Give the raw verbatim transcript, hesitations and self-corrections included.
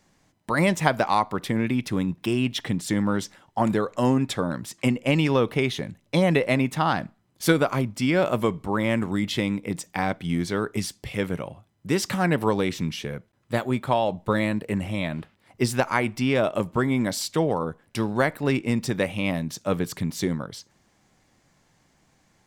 Brands have the opportunity to engage consumers on their own terms in any location and at any time. So the idea of a brand reaching its app user is pivotal. This kind of relationship that we call brand in hand is the idea of bringing a store directly into the hands of its consumers.